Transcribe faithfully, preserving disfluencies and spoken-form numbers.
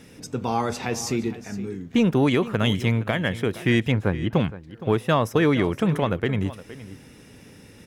病毒有可能已经感染社区并在移动，我需要所有有症状的北领地区。